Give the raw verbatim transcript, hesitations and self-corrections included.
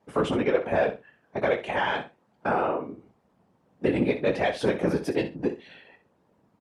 the first one to get a pet. I got a cat. Um, they didn't get attached to it because it's it,